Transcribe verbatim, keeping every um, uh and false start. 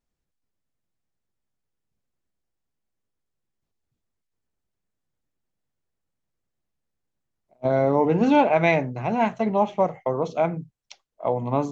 آه، وبالنسبة للأمان، هل هنحتاج نوفر حراس أمن أو ننظم